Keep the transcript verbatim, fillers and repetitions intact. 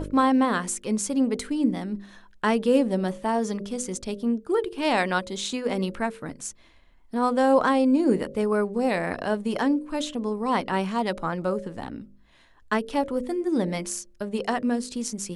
my mask, and sitting between them, I gave them a thousand kisses, taking good care not to shew any preference. And although I knew that they were aware of the unquestionable right I had upon both of them, I kept within the limits of the utmost decency.